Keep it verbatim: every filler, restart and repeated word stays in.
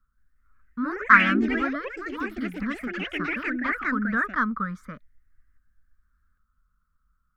মোক আৰাম দিবলৈ এই বৃদ্ধ চিকিৎসকে এটা সুন্দৰ কাম কৰিছে।